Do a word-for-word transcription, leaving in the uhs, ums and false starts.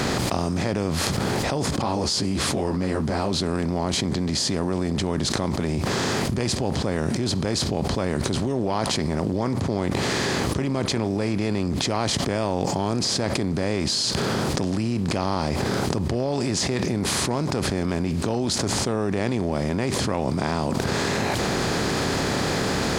um, head of health policy for Mayor Bowser in Washington, D C I really enjoyed his company. Baseball player. He was a baseball player because we're watching, and at one point, pretty much in a late inning, Josh Bell on second base, the lead guy. The ball is hit in front of him, and he goes to third anyway, and they throw him out.